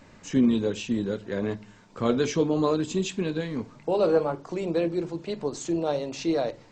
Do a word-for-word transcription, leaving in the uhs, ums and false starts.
Sünniler, Şiiler yani kardeş olmamaları için hiçbir neden yok. All of them are clean, very beautiful people, Sunni and Shia.